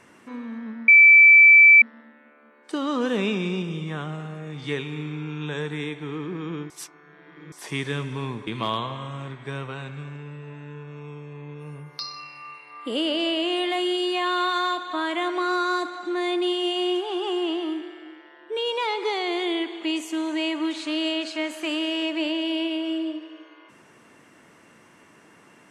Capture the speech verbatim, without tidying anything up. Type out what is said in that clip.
ತೋರಯ್ಯ ಎಲ್ಲರಿಗೂ ಸ್ಥಿರಮುಗಿ ಮಾರ್ಗವನು ಏಳಯ್ಯ ಪರಮಾತ್ಮನೇ ನಿನಗರ್ಪಿಸುವೆವು ಶೇಷ ಸೇವೆ